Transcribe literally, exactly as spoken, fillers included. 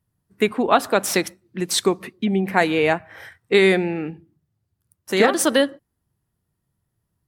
det kunne også godt sætte lidt skub i min karriere. Øhm, så Gjorde ja. det så det?